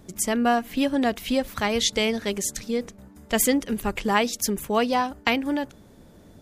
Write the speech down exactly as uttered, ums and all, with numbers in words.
Dezember vierhundertvier freie Stellen registriert. Das sind im Vergleich zum Vorjahr